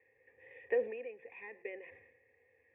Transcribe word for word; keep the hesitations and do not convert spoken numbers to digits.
Those meetings had been